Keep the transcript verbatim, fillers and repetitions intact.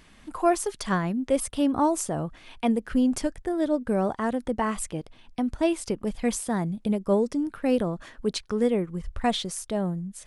In course of time this came also, and the queen took the little girl out of the basket and placed it with her son in a golden cradle which glittered with precious stones.